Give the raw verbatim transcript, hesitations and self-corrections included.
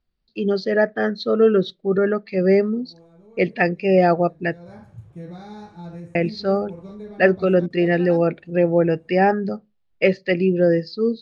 Y no será tan solo lo oscuro lo que vemos, el tanque de agua plateado, que va a el sol, las golondrinas revoloteando, este libro desuso